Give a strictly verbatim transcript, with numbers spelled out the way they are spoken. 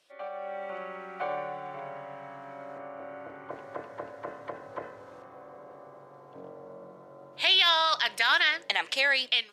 Hey y'all, I'm Donna. And I'm Carrie. And